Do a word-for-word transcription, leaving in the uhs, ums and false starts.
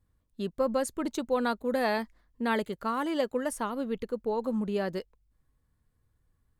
இப்ப பஸ் பிடிச்சு போனா கூட நாளைக்கு காலையிலக்குள்ள சாவு வீட்டுக்கு போக முடியாது.